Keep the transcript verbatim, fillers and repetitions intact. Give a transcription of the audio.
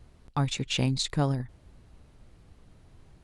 Archer changed color.